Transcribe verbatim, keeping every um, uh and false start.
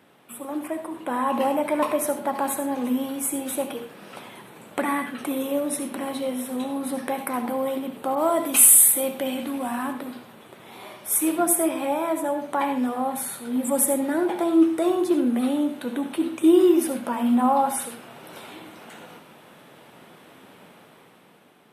fulano foi culpado, olha aquela pessoa que está passando ali, isso, isso aqui. Para Deus e para Jesus, o pecador, ele pode ser perdoado. Se você reza o Pai Nosso e você não tem entendimento do que diz o Pai Nosso,